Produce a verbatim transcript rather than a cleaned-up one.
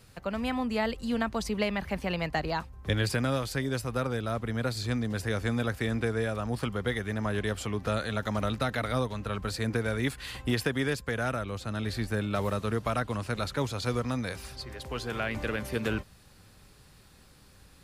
la economía mundial y una posible emergencia alimentaria. En el Senado ha seguido esta tarde la primera sesión de investigación del accidente de Adamuz. El P P, que tiene mayoría absoluta en la Cámara Alta, ha cargado contra el presidente de Adif y este pide esperar a los análisis del laboratorio para conocer las causas. Edu Hernández. Sí, después de la intervención del